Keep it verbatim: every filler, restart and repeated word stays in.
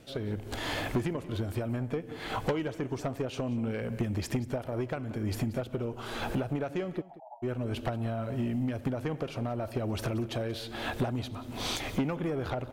Eh, lo hicimos presencialmente. Hoy las circunstancias son eh, bien distintas, radicalmente distintas, pero la admiración que el Gobierno de España y mi admiración personal hacia vuestra lucha es la misma. Y no quería dejar